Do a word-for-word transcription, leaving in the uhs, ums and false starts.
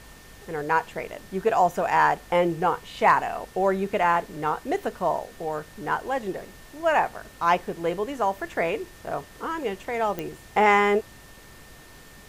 and are not traded. You could also add and not shadow, or you could add not mythical or not legendary, whatever. I could label these all for trade, so I'm going to trade all these. And